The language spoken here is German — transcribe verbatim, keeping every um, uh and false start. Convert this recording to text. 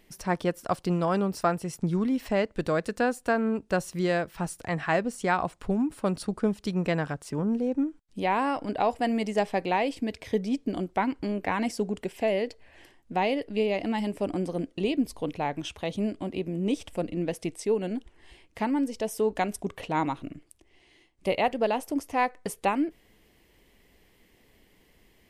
Tag jetzt auf den neunundzwanzigsten Juli fällt, bedeutet das dann, dass wir fast ein halbes Jahr auf Pump von zukünftigen Generationen leben? Ja, und auch wenn mir dieser Vergleich mit Krediten und Banken gar nicht so gut gefällt, weil wir ja immerhin von unseren Lebensgrundlagen sprechen und eben nicht von Investitionen, kann man sich das so ganz gut klar machen. Der Erdüberlastungstag ist dann